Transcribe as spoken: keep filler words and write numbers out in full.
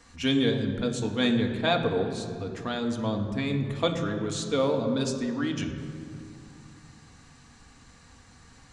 Virginia and Pennsylvania capitals, the transmontane country was still a misty region.